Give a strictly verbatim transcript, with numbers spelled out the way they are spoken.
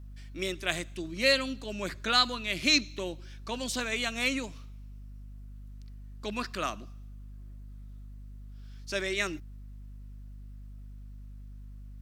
mientras estuvieron como esclavos en Egipto, ¿cómo se veían ellos? Como esclavos. Se veían